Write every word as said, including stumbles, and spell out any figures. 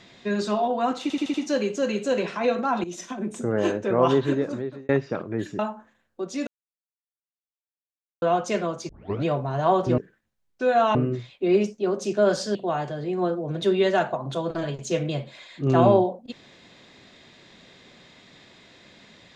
就是说哦，我要去去去这里这里这里还有那里这样子，对，主要对吧？没时间没时间想这些。啊，我记得然后见了几个朋友嘛，然后有对啊，嗯有一有几个是过来的，因为我们就约在广州那里见面，然嗯后